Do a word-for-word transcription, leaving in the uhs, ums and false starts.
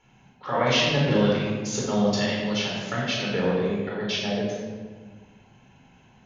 Croatian nobility, similar to English and French nobility, originated from